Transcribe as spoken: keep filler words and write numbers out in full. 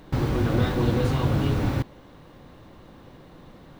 คุณกับแม่คงจะไม่ชอบวันนี้